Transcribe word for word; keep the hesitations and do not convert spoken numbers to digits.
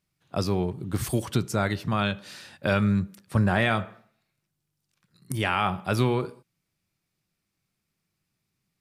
also gefruchtet, sage ich mal. Ähm, von daher, ja, also